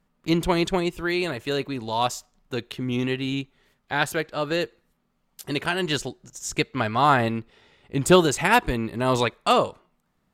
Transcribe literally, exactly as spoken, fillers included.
in twenty twenty-three, and I feel like we lost the community aspect of it, and it kind of just skipped my mind until this happened, and I was like, oh,